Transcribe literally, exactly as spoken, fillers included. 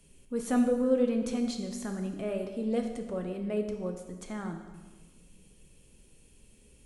With some bewildered intention of summoning aid, he left the body and made towards the town.